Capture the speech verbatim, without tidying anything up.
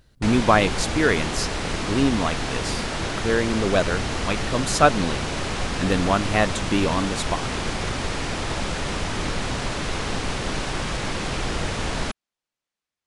We knew by experience a gleam like this, a clearing in the weather, might come suddenly, and then one had to be on the spot.